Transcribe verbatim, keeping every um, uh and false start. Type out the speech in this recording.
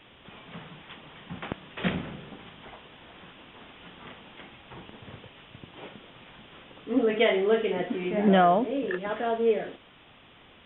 Look at him looking at you. No. Hey, how about here?